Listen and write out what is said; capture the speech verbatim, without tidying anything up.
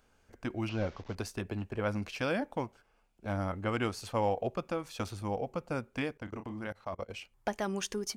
ты уже в какой-то степени привязан к человеку, э, говорю со своего опыта, все со своего опыта, ты это, грубо говоря, хаваешь. Потому что у тебя